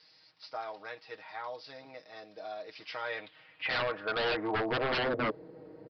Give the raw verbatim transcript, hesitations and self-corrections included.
style rented housing, and uh, if you try and challenge the mayor, you will literally be